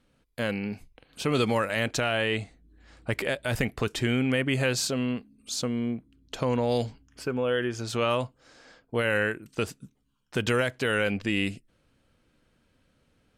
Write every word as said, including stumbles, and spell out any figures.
and some of the more anti, like I think Platoon maybe has some some tonal similarities as well, where the the director and the